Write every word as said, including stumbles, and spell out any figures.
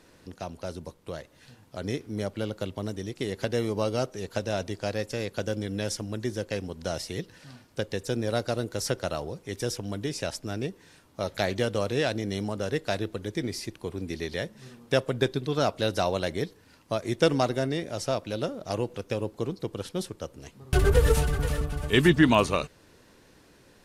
कामकाज बघतोय आणि मी आपल्याला कल्पना दिली की एखाद्या विभागात एखाद्या अधिकाऱ्याच्या एखाद्या निर्णयासंबंधी जर काही मुद्दा असेल तर त्याचं निराकरण कसं करावं याच्यासंबंधी शासनाने कायद्याद्वारे आणि नियमाद्वारे कार्यपद्धती निश्चित करून दिलेली आहे। त्या पद्धतीतून आपल्याला जावं लागेल, इतर मार्गाने असा आपल्याला आरोप प्रत्यारोप करून तो प्रश्न सुटत नाही। एबीपी माझा